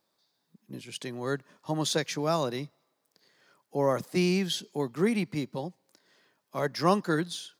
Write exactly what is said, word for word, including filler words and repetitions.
an interesting word, homosexuality, or are thieves or greedy people, are drunkards,